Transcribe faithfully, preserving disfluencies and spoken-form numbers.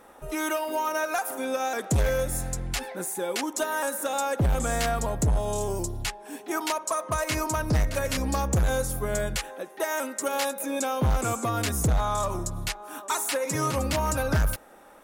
You don't wanna left me like this. Now say who die inside, yeah, me I'm a pole. You my papa, you my nigga, you my best friend. I damn crying till I wanna burn this out. I say you don't wanna left